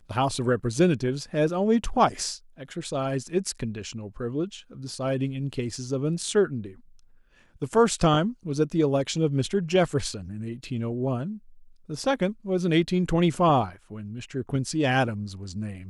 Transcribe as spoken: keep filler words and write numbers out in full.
The House of Representatives has only twice exercised its conditional privilege of deciding in cases of uncertainty. The first time was at the election of Mister Jefferson in eighteen oh one. The second was in eighteen twenty-five, when Mister Quincy Adams was named.